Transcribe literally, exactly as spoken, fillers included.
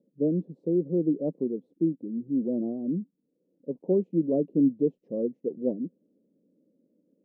Then, to save her the effort of speaking, he went on, "Of course you'd like him discharged at once."